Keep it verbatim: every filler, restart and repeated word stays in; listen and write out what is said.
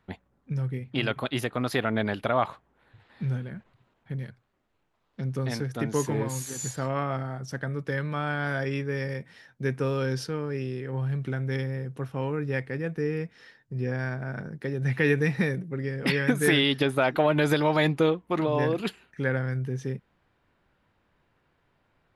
Ok, y, lo, ok. co- y se conocieron en el trabajo. Dale. Genial. Entonces, tipo como que te Entonces, estaba sacando tema ahí de, de todo eso y vos en plan de, por favor, ya cállate, ya cállate, cállate, porque obviamente, sí, yo estaba como no es el momento, por favor. ya, claramente sí.